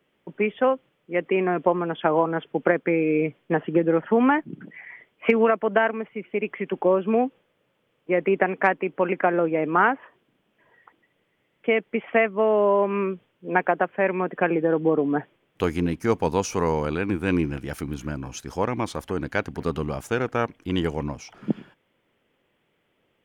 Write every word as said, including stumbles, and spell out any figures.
πίσω, γιατί είναι ο επόμενος αγώνας που πρέπει να συγκεντρωθούμε. Σίγουρα ποντάρουμε στη στήριξη του κόσμου, γιατί ήταν κάτι πολύ καλό για εμάς. Και πιστεύω να καταφέρουμε ό,τι καλύτερο μπορούμε. Το γυναικείο ποδόσφαιρο, Ελένη, δεν είναι διαφημισμένο στη χώρα μας. Αυτό είναι κάτι που δεν το λέω αυθαίρετα, είναι γεγονός.